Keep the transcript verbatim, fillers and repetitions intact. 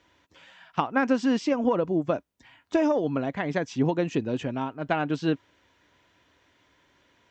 好，那这是现货的部分。最后我们来看一下期货跟选择权啦、啊，那当然就是